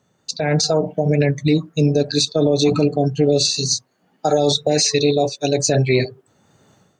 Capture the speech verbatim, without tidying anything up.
stands out prominently in the Christological controversies aroused by Cyril of Alexandria.